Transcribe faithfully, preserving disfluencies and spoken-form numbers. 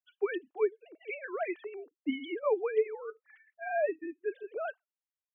was poisoning, theorizing the way, or uh, this is not